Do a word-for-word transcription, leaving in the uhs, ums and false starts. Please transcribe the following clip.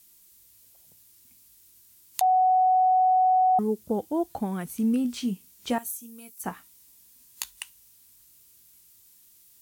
Àròpọ̀ ọ̀kan àti méjì já sí mẹ́ta.